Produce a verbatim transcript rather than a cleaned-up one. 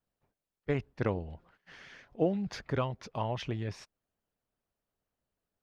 Petro. Und gerade anschließend